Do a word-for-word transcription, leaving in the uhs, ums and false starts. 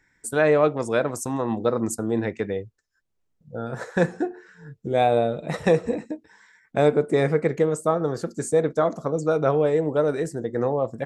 بس لا، هي وجبة صغيرة بس هم مجرد مسمينها كده يعني. آه. لا لا لا. انا كنت يعني فاكر كده، بس طبعا لما شفت السعر بتاعه قلت خلاص بقى، ده هو ايه مجرد اسم، لكن هو في